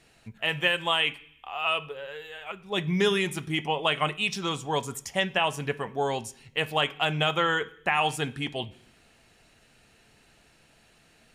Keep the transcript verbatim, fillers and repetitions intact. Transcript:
And then like uh, like millions of people, like on each of those worlds, it's ten thousand different worlds. If like another thousand people